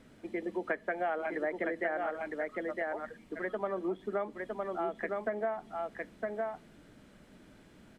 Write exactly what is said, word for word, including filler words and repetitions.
ఇంకెందుకు ఖచ్చితంగా అలాంటి వ్యాఖ్యలు అయితే అలాంటి వ్యాఖ్యలు అయితే ఇప్పుడైతే మనం చూస్తున్నాం ఇప్పుడైతే మనం ఖచ్చితంగా ఖచ్చితంగా